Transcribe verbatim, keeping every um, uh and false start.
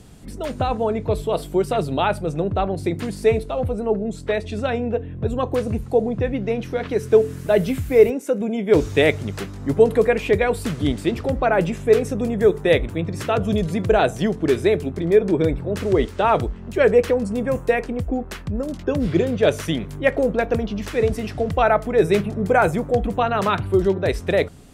Eles não estavam ali com as suas forças máximas, não estavam cem por cento, estavam fazendo alguns testes ainda, mas uma coisa que ficou muito evidente foi a questão da diferença do nível técnico. E o ponto que eu quero chegar é o seguinte: se a gente comparar a diferença do nível técnico entre Estados Unidos e Brasil, por exemplo, o primeiro do ranking contra o oitavo, a gente vai ver que é um desnível técnico não tão grande assim. E é completamente diferente se a gente comparar, por exemplo, o Brasil contra o Panamá, que foi o jogo da estreia.